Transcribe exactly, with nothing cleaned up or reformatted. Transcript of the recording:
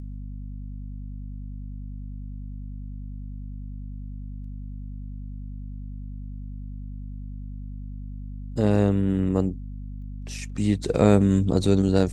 Ähm, man spielt, ähm, also wenn du mit deinen